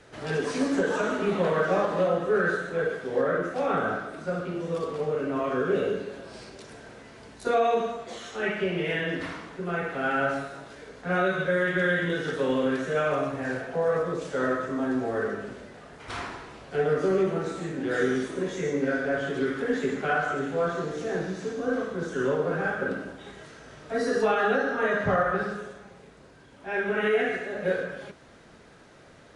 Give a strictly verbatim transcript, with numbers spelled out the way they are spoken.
And it seems that some people are not well versed with flora and fauna. Some people don't know what an otter is. So I came in to my class, and I was very, very miserable, and I said, oh, I had a horrible start to my morning. And there was only one student there. He was finishing, uh, actually, we were finishing class, and he was washing his hands. He said, well, look, Mister Lowe, what happened? I said, well, I left my apartment, and when I entered, uh,